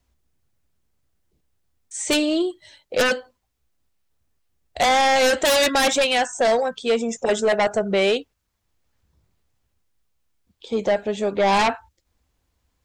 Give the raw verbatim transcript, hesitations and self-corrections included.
Sim, eu, é, eu tenho imagem em ação aqui, a gente pode levar também, que dá pra jogar.